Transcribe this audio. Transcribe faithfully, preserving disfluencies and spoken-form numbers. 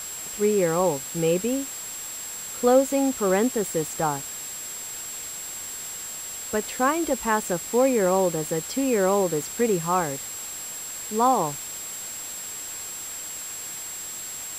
Three-year-old, maybe? Closing parenthesis dot. But trying to pass a four-year-old as a two-year-old is pretty hard. Lol.